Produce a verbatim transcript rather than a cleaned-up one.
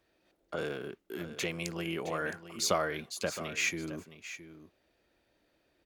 uh, Jamie Lee, or I'm sorry, Stephanie Shu.